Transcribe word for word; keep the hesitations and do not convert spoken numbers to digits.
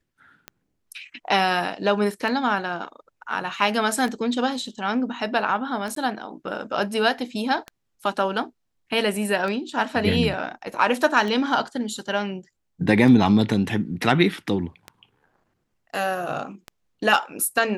آه لو بنتكلم على على حاجة مثلا تكون شبه الشطرنج بحب ألعبها مثلا أو ب- بقضي وقت فيها، فطاولة. هي لذيذة قوي، مش عارفة ليه. جامد. آه، اتعرفت أتعلمها أكتر من الشطرنج. ده جامد عامة. تحب بتلعبي ايه في الطاولة؟ آه لا استنى،